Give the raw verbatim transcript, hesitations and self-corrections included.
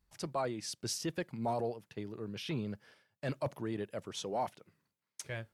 to buy a specific model of Taylor machine and upgrade it ever so often. Okay.